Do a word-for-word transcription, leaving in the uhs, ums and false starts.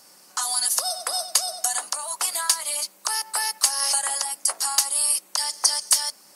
I wanna f- but I'm broken hearted. Cry, cry, cry, but I like to party. Tut, tut, tut.